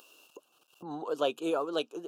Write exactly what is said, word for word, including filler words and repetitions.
like, you know, like,